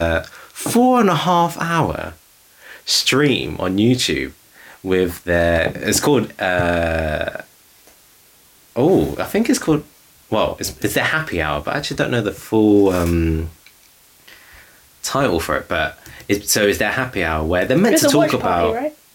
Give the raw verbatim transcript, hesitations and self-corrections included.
uh, four and a half hour stream on YouTube with their, it's called, uh, oh, I think it's called, well, it's, it's their happy hour, but I actually don't know the full um, title for it, but it's, so it's their happy hour where they're meant it's to talk about, party, right?